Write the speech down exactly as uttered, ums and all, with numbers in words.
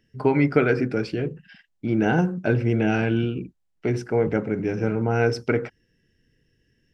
cómico la situación. Y nada, al final, pues como que aprendí a ser más precavido